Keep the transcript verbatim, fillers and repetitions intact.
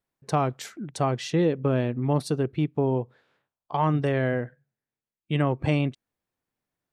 talk talk shit, but most of the people on there, you know, paying